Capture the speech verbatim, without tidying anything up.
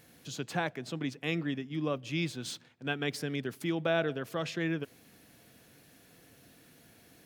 just attack and somebody's angry that you love Jesus, and that makes them either feel bad or they're frustrated.